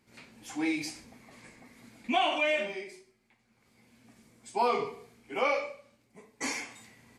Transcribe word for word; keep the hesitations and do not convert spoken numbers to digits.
Squeeze. Come on, Webb. Squeeze. Explode. Get up.